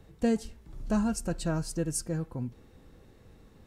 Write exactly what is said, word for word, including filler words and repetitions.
Teď tahle ta část vědeckého kompu.